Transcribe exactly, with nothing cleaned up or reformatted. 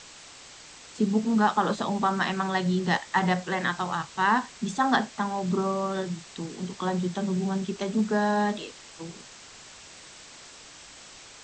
Sibuk nggak? Kalau seumpama emang lagi nggak ada plan atau apa, bisa nggak kita ngobrol gitu untuk kelanjutan hubungan kita juga gitu.